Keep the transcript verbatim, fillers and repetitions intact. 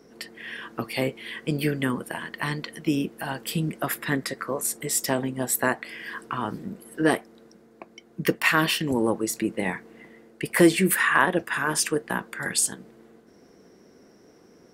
Okay, and you know that. And the uh, King of Pentacles is telling us that um, that the passion will always be there because you've had a past with that person.